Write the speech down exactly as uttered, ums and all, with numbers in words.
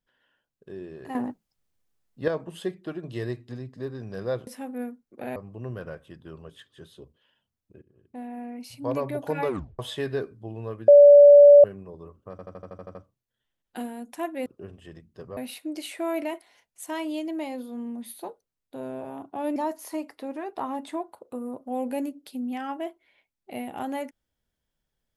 Ee, Evet. Ya bu sektörün gereklilikleri neler? Tabii. e, Ben bunu merak ediyorum açıkçası. Ee, e, Şimdi Bana bu Gökay, konuda tavsiyede bulunabilir memnun olurum. e, tabii. Öncelikle ben. E, Şimdi şöyle, sen yeni mezunmuşsun. E, Öyle ilaç sektörü daha çok e, organik kimya ve e, analitik